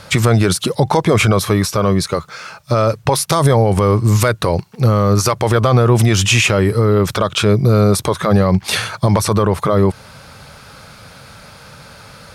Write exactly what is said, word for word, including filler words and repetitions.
ci węgierski okopią się na swoich stanowiskach, postawią owe weto, zapowiadane również dzisiaj w trakcie spotkania ambasadorów krajów